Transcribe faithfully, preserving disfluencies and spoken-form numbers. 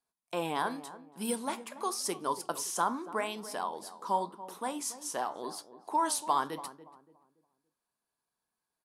And the electrical signals of some brain cells, called place cells, corresponded to